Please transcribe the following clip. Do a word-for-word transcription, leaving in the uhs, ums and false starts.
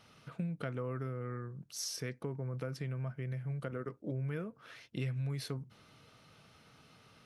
es un calor seco como tal, sino más bien es un calor húmedo y es muy, so-